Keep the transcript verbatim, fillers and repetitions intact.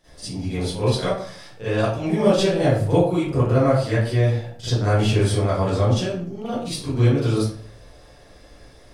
z Indie Games Polska. A pomówimy o cierniach w boku i problemach, jakie przed nami się rysują na horyzoncie. No i spróbujemy też